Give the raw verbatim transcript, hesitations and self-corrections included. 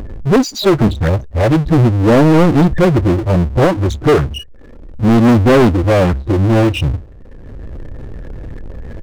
This circumstance, added to his well-known integrity and dauntless courage, made me very desirous of admiration.